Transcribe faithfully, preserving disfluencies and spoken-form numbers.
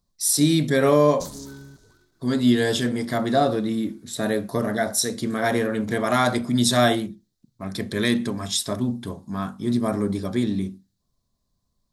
Sì, però, come dire, cioè, mi è capitato di stare con ragazze che magari erano impreparate, quindi sai, qualche peletto, ma ci sta tutto. Ma io ti parlo di capelli.